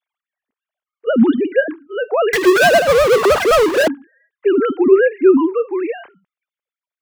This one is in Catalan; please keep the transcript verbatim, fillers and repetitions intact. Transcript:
La música, la qualitat, la qualitat, el reconeix el valor peculiar.